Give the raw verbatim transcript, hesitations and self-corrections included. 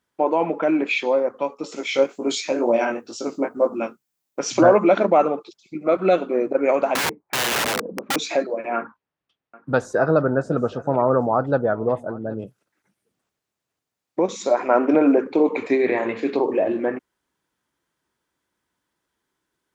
موضوع مكلف شويه، بتقعد تصرف شويه فلوس حلوه يعني، تصرف لك مبلغ، بس في الاول وفي الاخر بعد ما بتصرف المبلغ ب- ده بيعود عليك بفلوس حلوه يعني. بس اغلب الناس اللي بشوفهم عملوا معادله بيعملوها في المانيا. بص احنا عندنا الطرق كتير يعني، في طرق لألمانيا